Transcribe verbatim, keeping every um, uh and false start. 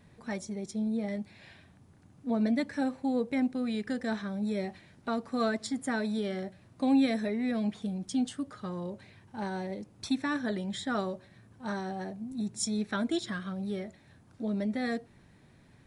会计的经验。我们的客户遍布于各个行业，包括制造业、工业和日用品进出口、呃批发和零售，呃以及房地产行业。我们的